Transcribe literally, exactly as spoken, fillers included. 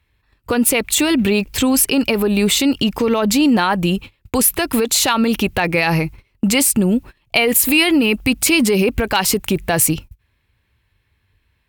Conceptual breakthroughs ਇਨ evolution ecology ਨਾਂ ਦੀ ਪੁਸਤਕ ਵਿੱਚ ਸ਼ਾਮਿਲ ਕੀਤਾ ਗਿਆ ਹੈ, ਜਿਸ ਨੂੰ ਐਲਸਵੀਅਰ ਨੇ ਪਿੱਛੇ ਜਿਹੇ ਪ੍ਰਕਾਸ਼ਿਤ ਕੀਤਾ ਸੀ।